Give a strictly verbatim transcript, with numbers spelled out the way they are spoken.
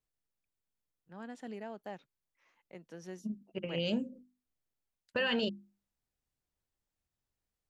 No van a salir a votar. Entonces, bueno. Ok. Pero, Ani,